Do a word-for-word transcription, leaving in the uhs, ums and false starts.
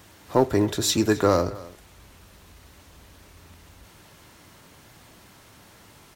hoping to see the girl.